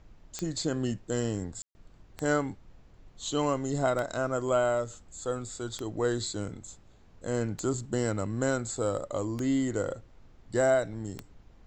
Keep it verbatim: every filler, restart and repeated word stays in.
teaching me things, him showing me how to analyze certain situations, and just being a mentor, a leader, guiding me.